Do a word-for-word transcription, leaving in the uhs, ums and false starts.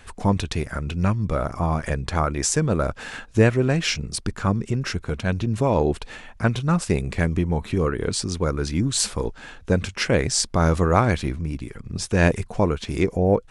if quantity and number are entirely similar, their relations become intricate and involved, and nothing can be more curious as well as useful than to trace, by a variety of mediums, their equality or